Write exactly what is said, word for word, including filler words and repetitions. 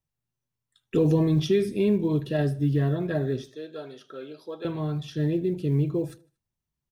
دومین چیز این بود که از دیگران در رشته دانشگاهی خودمان شنیدیم که می‌گفتند